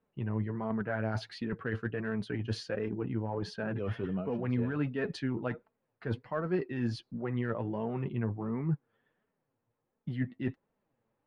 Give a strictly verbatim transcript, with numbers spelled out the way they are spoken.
you know, your mom or dad asks you to pray for dinner, and so you just say what you've always said. Go through the motions, but when you yeah. really get to, like, because part of it is when you're alone in a room, you it